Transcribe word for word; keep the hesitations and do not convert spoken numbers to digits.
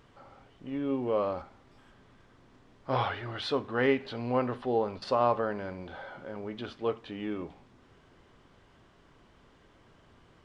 you, uh, oh, you are so great and wonderful and sovereign, and, and we just look to you.